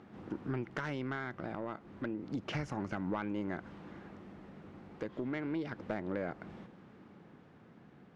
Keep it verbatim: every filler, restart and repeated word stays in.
มันใกล้มากแล้วอะมันอีกแค่สองสามวันเองอะแต่กูแม่งไม่อยากแต่งเลยอะ